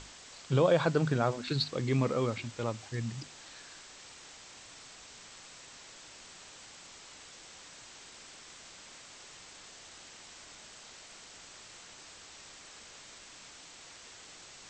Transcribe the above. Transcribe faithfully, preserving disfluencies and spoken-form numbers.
اللي هو اي حد ممكن يلعبها، مش لازم تبقى جيمر قوي عشان تلعب الحاجات دي.